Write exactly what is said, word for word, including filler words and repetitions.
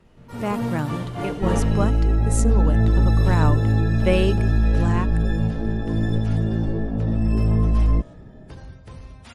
Background, it was but the silhouette of a crowd, vague, black,